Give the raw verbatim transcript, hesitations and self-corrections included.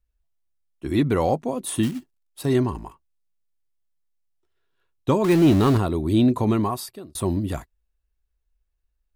Du är bra på att sy, säger mamma. Dagen innan Halloween kommer masken som Jack